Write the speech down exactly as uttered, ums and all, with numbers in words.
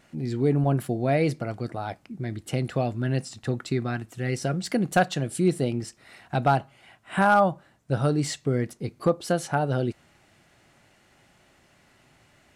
these weird and wonderful ways, but I've got like maybe ten, twelve minutes to talk to you about it today. So I'm just going to touch on a few things about how the Holy Spirit equips us, how the Holy